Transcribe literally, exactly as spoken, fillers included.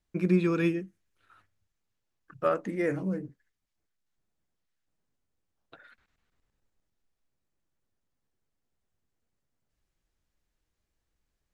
Increase हो रही है। बात ये है ना भाई।